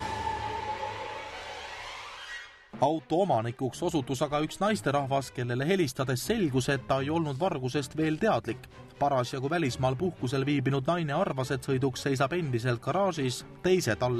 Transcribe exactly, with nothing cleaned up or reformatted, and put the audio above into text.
Auto omanikuks osutus aga üks naisterahvas, kellele helistades selgus, et ta ei olnud vargusest veel teadlik. Parasjagu välismaal puhkusel viibinud naine arvas, et sõiduk seisab endiselt garaažis, teise talle